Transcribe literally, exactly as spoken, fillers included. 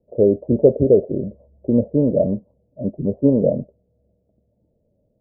carry two torpedo tubes, two machine guns, and two machine guns.